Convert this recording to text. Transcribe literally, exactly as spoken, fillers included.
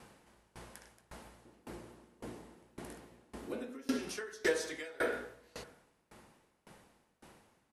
When the Christian church gets together,